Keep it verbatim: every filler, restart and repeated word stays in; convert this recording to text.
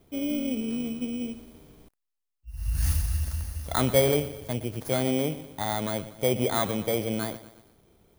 I'm Daly, thank you for joining me. Uh, my debut album, Days and Nights,